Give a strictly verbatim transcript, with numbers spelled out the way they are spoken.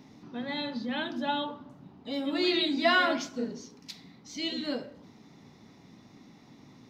My name is Young Joe. And, and we the youngsters. See, look.